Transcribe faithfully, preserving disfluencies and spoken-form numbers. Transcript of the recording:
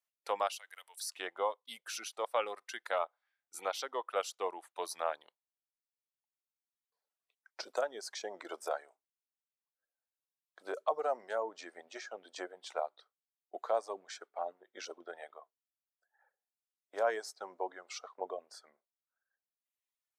Tomasza Grabowskiego i Krzysztofa Lorczyka z naszego klasztoru w Poznaniu. Czytanie z Księgi Rodzaju. Gdy Abram miał dziewięćdziesiąt dziewięć lat, ukazał mu się Pan i rzekł do niego: Ja jestem Bogiem Wszechmogącym.